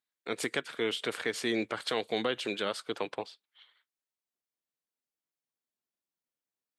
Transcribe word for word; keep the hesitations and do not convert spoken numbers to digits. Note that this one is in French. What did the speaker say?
Un de ces quatre, euh, je te ferai essayer une partie en combat et tu me diras ce que t'en penses.